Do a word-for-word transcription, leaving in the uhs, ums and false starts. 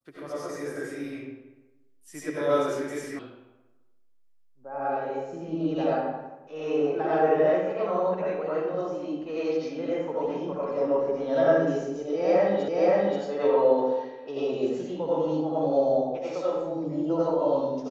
cosas así, este sí, sí te puedo decir que sí. Vale, sí, mira, eh, la verdad es que no recuerdo sí qué chiles comí, porque como tenía diecisiete años, pero eh, sí comí como queso fundido con